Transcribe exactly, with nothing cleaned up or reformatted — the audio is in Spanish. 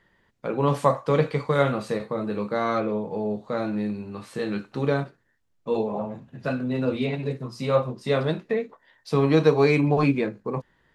Algunos factores que juegan, no sé, juegan de local o, o juegan en, no sé, en altura o están rindiendo bien defensiva, ofensivamente, según yo te puede ir muy bien.